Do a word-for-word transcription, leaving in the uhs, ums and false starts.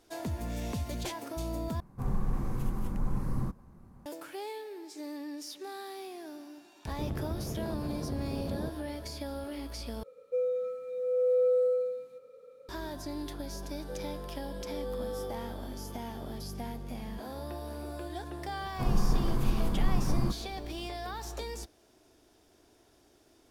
And twisted tech, your tech, what's that, what's that, what's that there? Oh, look, I see Dyson ship, he lost in